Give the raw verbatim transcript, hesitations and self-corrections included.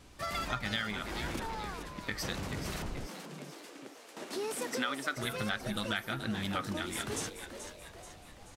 Okay, there we go. You fixed it. Fixed it. Fixed it. So now we just have to wait for that to build back up, and then we knock him down again.